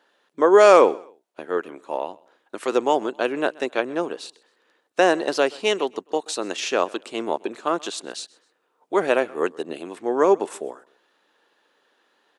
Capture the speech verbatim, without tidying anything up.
"Moreau!" I heard him call, and for the moment I do not think I noticed. Then, as I handled the books on the shelf, it came up in consciousness. Where had I heard the name of Moreau before?